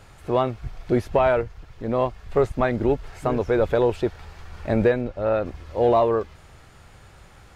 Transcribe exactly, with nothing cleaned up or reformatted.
one to inspire, you know, first my group, Son yes. of Veda Fellowship, and then uh, all our